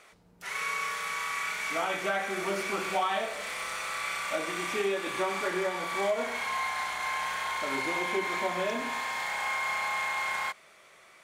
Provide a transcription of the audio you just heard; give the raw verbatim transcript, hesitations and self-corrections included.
Not exactly whisper quiet. As you can see, you have the junk right here on the floor. Have the Dual Sweeper come in.